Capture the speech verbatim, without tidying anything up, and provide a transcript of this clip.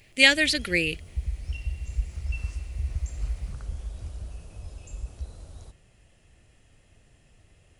The others agreed.